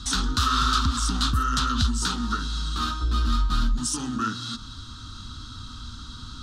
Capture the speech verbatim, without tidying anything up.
Musombe, Musombe, Musombe.